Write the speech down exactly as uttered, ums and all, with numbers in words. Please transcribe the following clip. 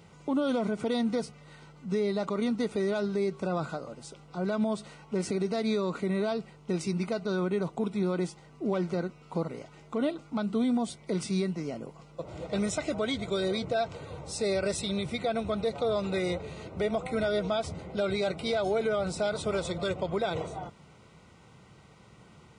uno de los referentes de la Corriente Federal de Trabajadores. Hablamos del secretario general del Sindicato de Obreros Curtidores, Walter Correa. Con él mantuvimos el siguiente diálogo. El mensaje político de Evita se resignifica en un contexto donde vemos que una vez más la oligarquía vuelve a avanzar sobre los sectores populares.